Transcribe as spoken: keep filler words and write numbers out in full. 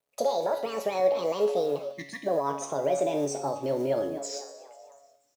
Today, both Browns Road and Lanfine are popular walks for residents of Millmillions.